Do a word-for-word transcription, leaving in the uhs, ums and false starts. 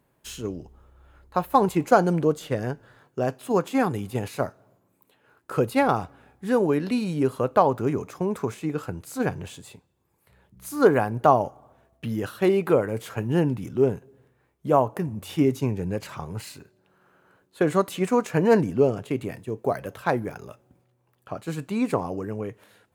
事物，他放弃赚那么多钱来做这样的一件事儿。可见啊，认为利益和道德有冲突是一个很自然的事情，自然到比黑格尔的承认理论要更贴近人的常识。所以说提出承认理论啊，这点就拐得太远了。好，这是第一种啊，我认为